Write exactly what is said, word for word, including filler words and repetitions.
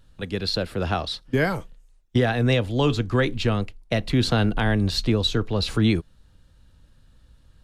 to get a set for the house. Yeah. Yeah, and they have loads of great junk at Tucson Iron and Steel Surplus for you.